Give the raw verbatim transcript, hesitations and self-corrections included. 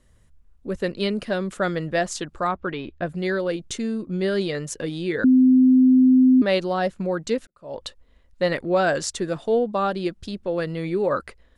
with an income from invested property of nearly two million dollars a year, made life more difficult than it was to the whole body of people in New York